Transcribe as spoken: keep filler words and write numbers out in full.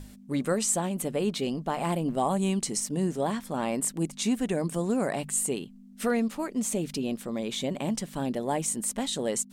Reverse signs of aging by adding volume to smooth laugh lines with Juvederm Volure X C. For important safety information and to find a licensed specialist,